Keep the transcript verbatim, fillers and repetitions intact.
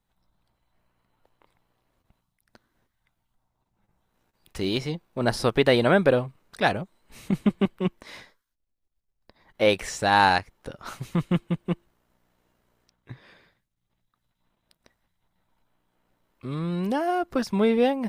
Sí, sí, una sopita y un amén, pero claro. Exacto. Mm, nada, pues muy bien.